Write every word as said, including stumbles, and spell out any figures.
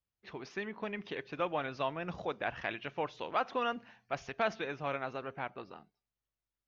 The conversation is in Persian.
توصیه می‌کنیم که ابتدا با نظامیان خود در خلیج فارس صحبت کنند و سپس به اظهار نظر بپردازند.